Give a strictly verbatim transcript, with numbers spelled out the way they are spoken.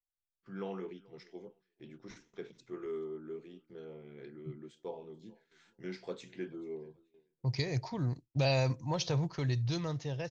plus lent le rythme, je trouve. Et du coup, je préfère que le, le rythme euh, et le, le sport en audi. Mais je pratique les deux. euh. Ok, cool. Bah, moi, je t'avoue que les deux m'intéressent.